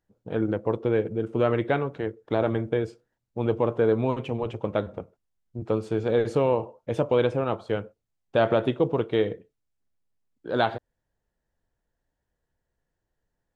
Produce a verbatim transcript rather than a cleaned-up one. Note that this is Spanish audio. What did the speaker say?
el deporte de- del fútbol americano, que claramente es un deporte de mucho, mucho contacto. Entonces, eso, esa podría ser una opción. Te la platico porque la